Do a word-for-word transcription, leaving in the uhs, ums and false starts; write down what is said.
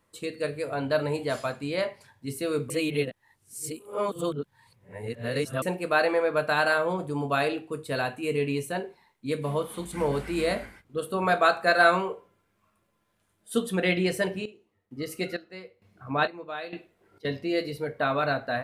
छेद करके अंदर नहीं जा पाती है, जिससे वो रेडिएशन के बारे में मैं बता रहा हूँ। जो मोबाइल को चलाती है रेडिएशन, ये बहुत सूक्ष्म होती है दोस्तों। मैं बात कर रहा हूँ सूक्ष्म रेडिएशन की, जिसके चलते हमारी मोबाइल चलती है, जिसमें टावर आता है।